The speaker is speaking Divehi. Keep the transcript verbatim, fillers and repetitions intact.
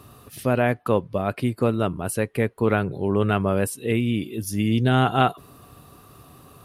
ފަރާތްކޮށް ބާކީކޮށްލަން މަސައްކަތްކުރަން އުޅުނަމަވެސް އެއީ ޒީނާއަށް